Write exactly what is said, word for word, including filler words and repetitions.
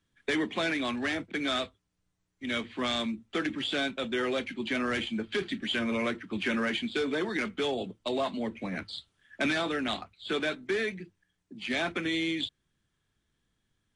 They were planning on ramping up, you know, from thirty percent of their electrical generation to fifty percent of their electrical generation. So they were going to build a lot more plants. And now they're not. So that big Japanese